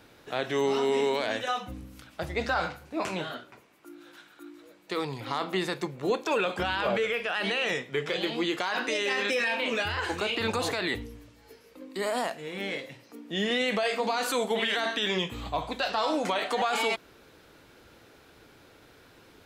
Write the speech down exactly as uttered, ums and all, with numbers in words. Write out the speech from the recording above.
Aduh. Afiq kencang. Tengok ni. Tengok ni. Habis satu botol aku. Habis ke kat mana? Dekat dia punya katil. Katil aku lah. Kau katil kau sekali? Ya. Eh. Ih, baik kau basuh kau punya katil ni. Aku tak tahu baik kau basuh.